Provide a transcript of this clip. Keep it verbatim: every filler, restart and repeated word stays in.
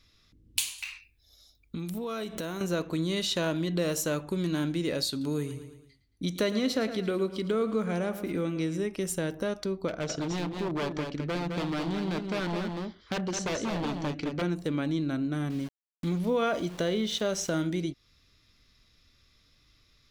Mvua itaanza kunyesha mida ya saa kumi na mbili asubuhi. Itanyesha kidogo kidogo halafu iongezeke saa tatu kwa asilimia kubwa takribani themanini na tano hadi saa nne takribani themanini na nane. Mvua itaisha saa mbili.